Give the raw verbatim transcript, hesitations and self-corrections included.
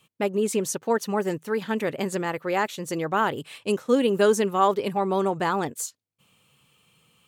Magnesium supports more than three hundred enzymatic reactions in your body, including those involved in hormonal balance.